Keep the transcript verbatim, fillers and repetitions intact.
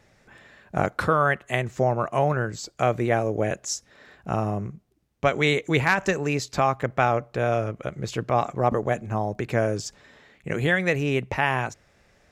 uh, current and former owners of the Alouettes. Um, but we, we have to at least talk about uh, Mister Bo- Robert Wetenhall, because, you know, hearing that he had passed,